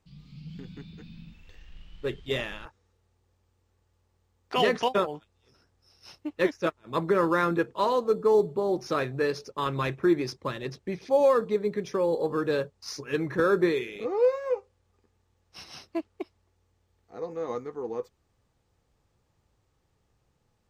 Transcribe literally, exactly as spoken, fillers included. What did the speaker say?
But yeah. Gold next bolt. Time, next time, I'm going to round up all the gold bolts I've missed on my previous planets before giving control over to Slim Kirby. I don't know. I never let.